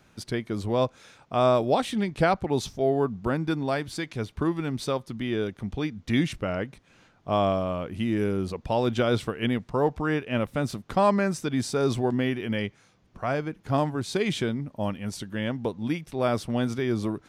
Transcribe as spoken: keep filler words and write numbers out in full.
his take as well. Uh, Washington Capitals forward Brendan Leipsic has proven himself to be a complete douchebag. Uh, he has apologized for inappropriate and offensive comments that he says were made in a private conversation on Instagram, but leaked last Wednesday as a